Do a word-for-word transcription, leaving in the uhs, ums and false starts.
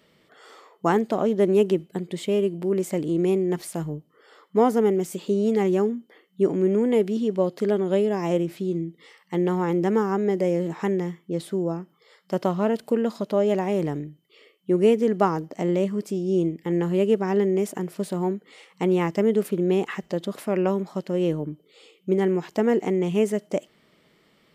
وأنت أيضا يجب أن تشارك بولس الإيمان نفسه. معظم المسيحيين اليوم يؤمنون به باطلا غير عارفين أنه عندما عمد يوحنا يسوع تطهرت كل خطايا العالم. يجادل بعض اللاهوتيين أنه يجب على الناس أنفسهم أن يعتمدوا في الماء حتى تغفر لهم خطاياهم. من المحتمل أن هذا التأكيد